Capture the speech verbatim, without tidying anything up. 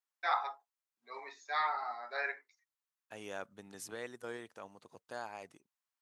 ساعة حتى، اللي هو مش ساعة direct. هي بالنسبة لي direct أو متقطعة عادي،